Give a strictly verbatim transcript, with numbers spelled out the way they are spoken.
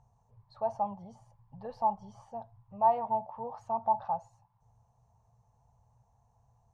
soixante-dix, deux cent dix Mahéroncourt-Saint-Pancrace